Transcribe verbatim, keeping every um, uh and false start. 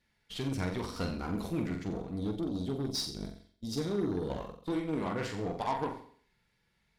身材就很难控制住，你的肚子就会起来。以前我做运动员的时候，我八块，